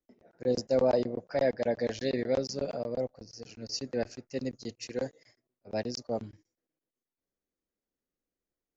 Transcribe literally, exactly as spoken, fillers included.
Perezida wa Ibuka yagaragaje ibibazo aba barokotse Jenoside bafite n'ibyiciro babarizwamo.